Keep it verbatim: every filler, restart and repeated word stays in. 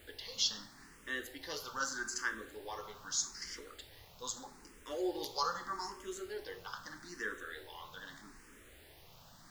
invitation, and it's because the residence time of the water vapor is so short. Those all of those water vapor molecules in there, they're not going to be there very long. They're going to